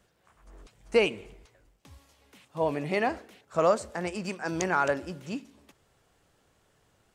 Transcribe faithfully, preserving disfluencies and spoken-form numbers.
تاني هو من هنا خلاص انا ايدي مأمنة على الايد دي